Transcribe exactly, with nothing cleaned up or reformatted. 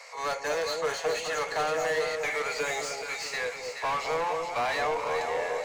Obywatele społeczności lokalnej tego rodzaju instytucje tworzą, dbają o nie.